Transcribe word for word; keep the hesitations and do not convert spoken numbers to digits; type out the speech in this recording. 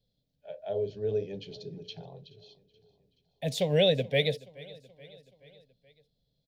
I, I was really interested in the challenges. And so really the biggest